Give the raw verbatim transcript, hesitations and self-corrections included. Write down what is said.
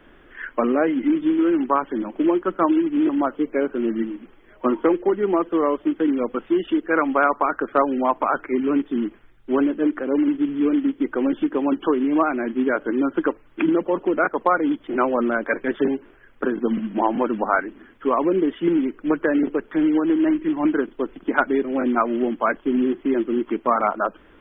wallahi injiniyoyin ba su nan, kuma ka samu injiniyan ma sai ka rasa na jirgi. Ban san ko dai masu sauraro sun sani ba, sai shekaran baya fa aka samu ma fa aka yi launching wani ɗan ƙaramin jirgi wanda yake kamar shi kamar toy ne ma a Najeriya, sannan suka na farko da aka fara yi kenan wallahi karkashin President Muhammadu Buhari. To abin da shi ne mutane fa tun wani nineteen hundreds fa suke haɗa irin wannan abubuwan fa ce ne sai yanzu muke fara haɗa.